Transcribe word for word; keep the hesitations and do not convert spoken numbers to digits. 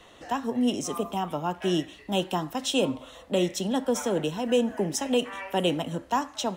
Hợp tác hữu nghị giữa Việt Nam và Hoa Kỳ ngày càng phát triển. Đây chính là cơ sở để hai bên cùng xác định và đẩy mạnh hợp tác trong